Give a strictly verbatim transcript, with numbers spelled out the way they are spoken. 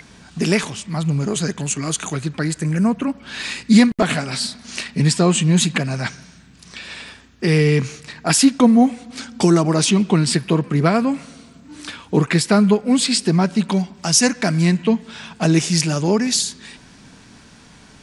de lejos más numerosa de consulados que cualquier país tenga en otro, y embajadas en Estados Unidos y Canadá. Eh, así como colaboración con el sector privado, orquestando un sistemático acercamiento a legisladores